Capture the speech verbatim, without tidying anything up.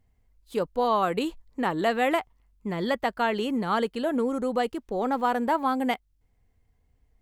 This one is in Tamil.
யப்பாடி நல்ல வேள, நல்ல தக்காளி நாலு கிலோ நூறு ரூபாய்க்கு போன வாரம் தான் வாங்குனேன்.